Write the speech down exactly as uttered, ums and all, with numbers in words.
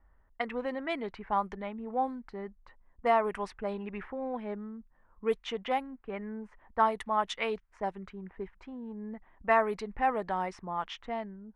and within a minute he found the name he wanted. There it was plainly before him. Richard Jenkins, died March eighth, seventeen fifteen, buried in Paradise March tenth.